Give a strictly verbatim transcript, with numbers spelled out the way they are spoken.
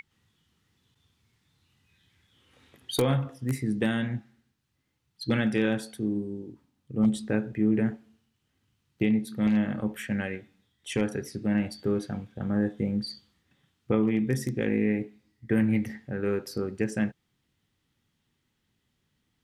So once this is done, it's gonna tell us to launch Stack Builder. Then it's gonna optionally show us that it's gonna install some some other things, but we basically don't need a lot. So just an